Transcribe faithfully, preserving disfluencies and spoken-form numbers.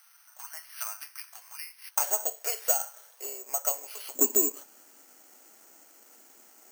kolalisaka peuple congolais aza kopesa eh, makamususu koto